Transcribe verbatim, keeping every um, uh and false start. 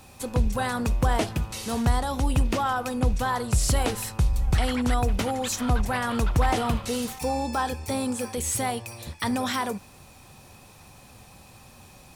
Around the way, no matter who you are, ain't nobody safe. Ain't no rules from around the way. Don't be fooled by the things that they say. I know how to